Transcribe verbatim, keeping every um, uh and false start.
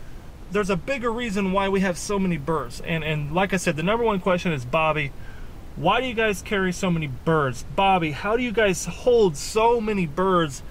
there's a bigger reason why we have so many birds. And, and like I said, the number one question is, Bobby, why do you guys carry so many birds? Bobby, how do you guys hold so many birds